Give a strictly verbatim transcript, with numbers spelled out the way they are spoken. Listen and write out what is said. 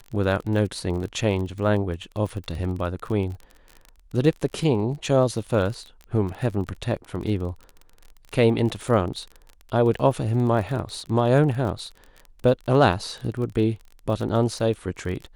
without noticing the change of language offered to him by the Queen, that if the King, Charles the First, whom heaven protect from evil, came into France, I would offer him my house, my own house, but, alas, it would be but an unsafe retreat,